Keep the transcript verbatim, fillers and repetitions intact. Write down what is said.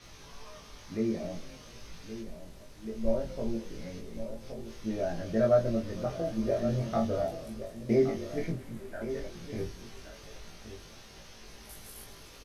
ليه اه ليه اه ليه- نوع الخروف يعني نوع الخروف بيبقى عندنا بعد ما بنذبحه بيبقى منه حبة بقى، هي دي بتتلحم في في العجالة.